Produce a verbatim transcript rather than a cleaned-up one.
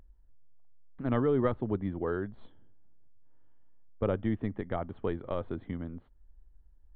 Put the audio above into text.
And I really wrestle with these words, but I do think that God displays us as humans